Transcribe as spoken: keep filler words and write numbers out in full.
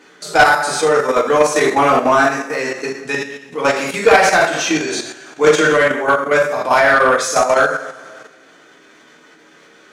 Back to sort of a real estate one oh one, it, it, it, like if you guys have to choose which you're going to work with, a buyer or a seller,